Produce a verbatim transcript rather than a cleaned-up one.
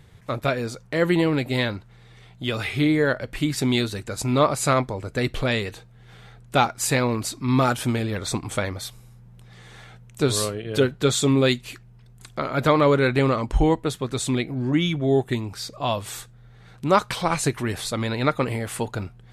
And that is, every now and again, you'll hear a piece of music that's not a sample that they played that sounds mad familiar to something famous. There's right, yeah. there, there's some, like, I don't know whether they're doing it on purpose, but there's some, like, reworkings of, not classic riffs. I mean, you're not going to hear fucking